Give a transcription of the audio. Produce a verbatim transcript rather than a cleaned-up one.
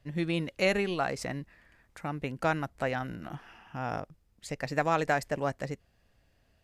hyvin erilaisen Trumpin kannattajan sekä sitä vaalitaistelua että sit